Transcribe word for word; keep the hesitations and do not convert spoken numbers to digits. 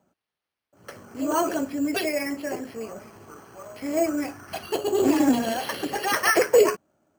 Welcome to Mister Insurance News. Today we're